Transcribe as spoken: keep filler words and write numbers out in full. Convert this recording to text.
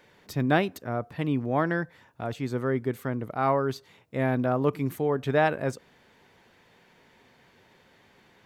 tonight, uh, Penny Warner. Uh, she's a very good friend of ours, and uh, looking forward to that. As